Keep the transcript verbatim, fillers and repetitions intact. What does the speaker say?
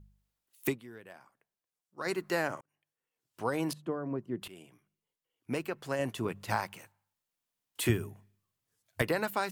Figure it out. Write it down. Brainstorm with your team. Make a plan to attack it. Two, identify